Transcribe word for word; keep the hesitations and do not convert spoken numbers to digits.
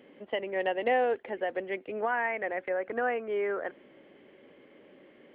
I'm sending you another note because I've been drinking wine and I feel like annoying you. And